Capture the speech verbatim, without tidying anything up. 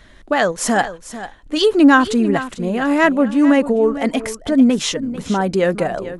Well, sir, well, sir, the evening after you left me, I had what you may call an explanation with my dear girl.